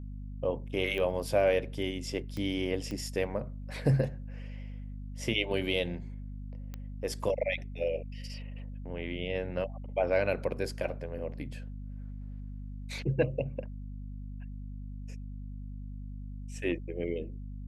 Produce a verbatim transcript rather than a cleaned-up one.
Ok, vamos a ver qué dice aquí el sistema. Sí, muy bien. Es correcto. Muy bien, ¿no? Vas a ganar por descarte, mejor dicho. Sí, sí, muy bien.